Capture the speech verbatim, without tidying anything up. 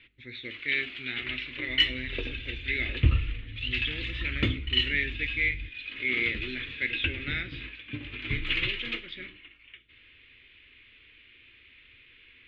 profesor que nada más ha trabajado en el sector privado, en muchas ocasiones lo que ocurre es de que eh, las personas en muchas ocasiones